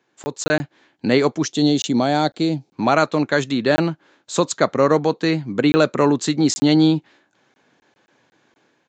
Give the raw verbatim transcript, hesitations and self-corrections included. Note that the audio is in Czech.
fotce, nejopuštěnější majáky, maraton každý den, socka pro roboty, brýle pro lucidní snění,